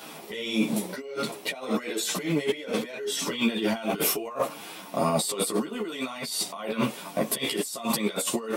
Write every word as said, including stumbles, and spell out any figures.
a good calibrated screen, maybe a better screen than you had before. Uh, so it's a really, really nice item. I think it's something that's worth